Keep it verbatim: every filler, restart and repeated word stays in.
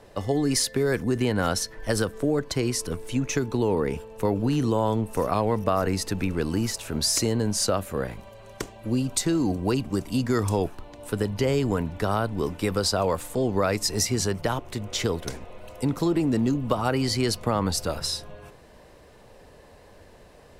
The Holy Spirit within us has a foretaste of future glory, for we long for our bodies to be released from sin and suffering. We too wait with eager hope for the day when God will give us our full rights as His adopted children, including the new bodies He has promised us.